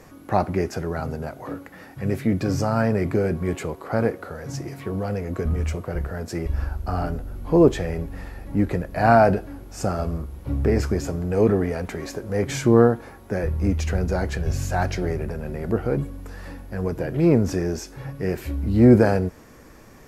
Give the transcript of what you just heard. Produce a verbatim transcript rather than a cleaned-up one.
propagates it around the network. And if you design a good mutual credit currency, if you're running a good mutual credit currency on Holochain, you can add some, basically some notary entries that make sure that each transaction is saturated in a neighborhood. And what that means is if you then